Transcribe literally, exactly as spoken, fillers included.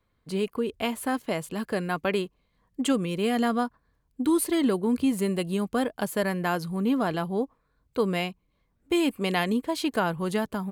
مجھے کوئی ایسا فیصلہ کرنا پڑے جو میرے علاوہ دوسرے لوگوں کی زندگیوں پر اثر انداز ہونے والا ہو تو میں بے اطمینانی کا شکار ہو جاتا ہوں۔